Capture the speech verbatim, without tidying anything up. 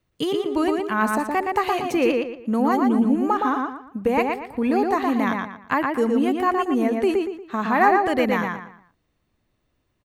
ᱤᱧ ᱵᱟᱹᱧ ᱟᱸᱥ ᱟᱠᱟᱱ ᱛᱟᱦᱮᱸ ᱡᱮ ᱱᱚᱣᱟ ᱧᱩᱦᱩᱢ ᱢᱟᱦᱟ ᱵᱮᱝᱠ ᱠᱷᱩᱞᱟᱹᱣ ᱛᱟᱦᱮᱱᱟ ᱟᱨ ᱠᱟᱹᱢᱤᱭᱟᱹ ᱠᱟᱹᱢᱤ ᱧᱮᱞᱛᱮᱧ ᱦᱟᱦᱟᱲᱟ ᱩᱛᱟᱹᱨᱮᱱᱟ ᱾